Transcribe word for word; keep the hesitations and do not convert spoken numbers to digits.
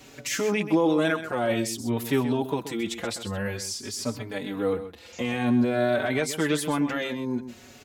A truly global enterprise will feel local to each customer is, is something that you wrote. And uh, I guess we're just wondering,